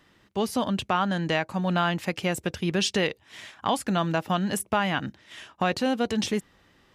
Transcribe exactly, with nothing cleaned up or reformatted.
Busse und Bahnen der kommunalen Verkehrsbetriebe still. Ausgenommen davon ist Bayern. Heute wird in Schleswig